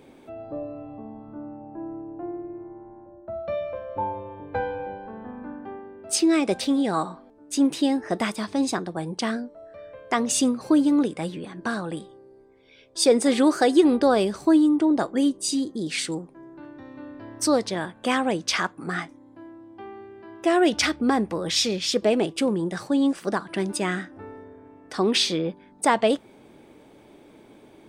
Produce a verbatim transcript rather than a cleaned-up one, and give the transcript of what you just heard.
亲爱的听友，今天和大家分享的文章，当心婚姻里的语言暴力，选自《如何应对婚姻中的危机》一书，作者 Gary Chapman。Gary Chapman 博士是北美著名的婚姻辅导专家，同时在北